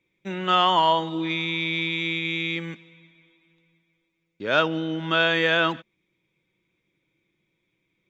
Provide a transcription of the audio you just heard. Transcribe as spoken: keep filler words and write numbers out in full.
عظيم يوم يقوم